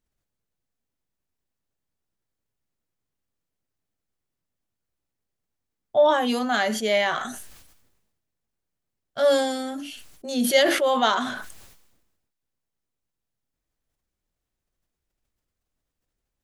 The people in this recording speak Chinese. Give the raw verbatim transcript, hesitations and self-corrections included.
哇，有哪些呀？嗯，你先说吧。